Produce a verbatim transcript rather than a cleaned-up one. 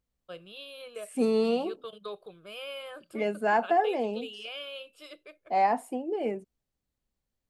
planilha, Sim, digita um documento, atende exatamente. cliente. É assim mesmo.